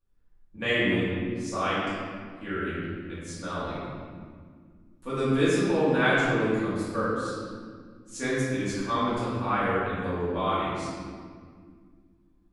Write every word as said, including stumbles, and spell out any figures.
namely sight, hearing, and smelling. For the visible naturally comes first, since it is common to higher and lower bodies.